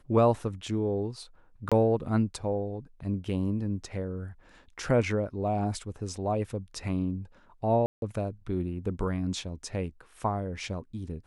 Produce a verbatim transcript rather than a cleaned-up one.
wealth of jewels, gold untold, and gained in terror, treasure at last with his life obtained. All of that booty the brand shall take, fire shall eat it